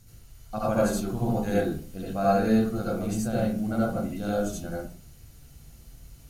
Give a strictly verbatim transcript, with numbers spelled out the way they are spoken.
apareció como Dell, el padre del protagonista, en una pandilla alucinante.